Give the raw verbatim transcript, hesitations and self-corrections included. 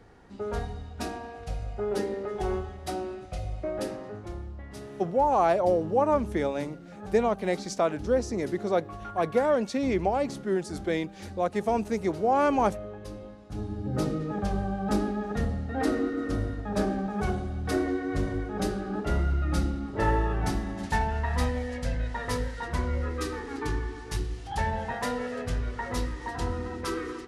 Why or what I'm feeling, then I can actually start addressing it, because I, I guarantee you my experience has been, like if I'm thinking, why am I